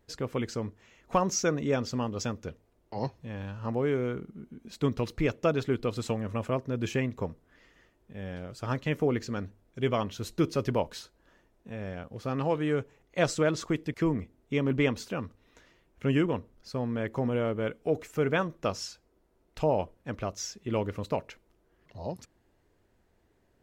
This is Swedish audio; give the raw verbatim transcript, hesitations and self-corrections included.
ska få liksom chansen igen som andra center. Ja. Eh, han var ju stundtals petad i slutet av säsongen, framförallt när Duchene kom. Eh, så han kan ju få liksom en revansch och studsa tillbaks. Eh, och sen har vi ju S H L:s skyttekung Emil Bemström från Djurgården som eh, kommer över och förväntas ta en plats i laget från start. Ja.